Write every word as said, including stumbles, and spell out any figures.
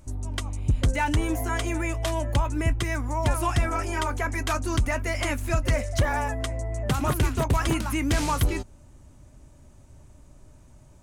D'anime sans iri, on gobe mes péros. Son héroïne en capital, tout était infiltré. Mosquito, quoi il dit, mais mosquito.